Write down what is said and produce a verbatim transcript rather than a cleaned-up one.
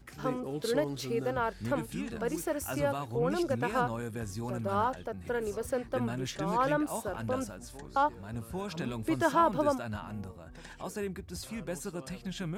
अहं तृणच्छेदनार्थं परिसरस्य कोणं गतः तदा तत्र निवसन्तं विशालं सर्पं दृष्ट्वा कुपितः अभवम्।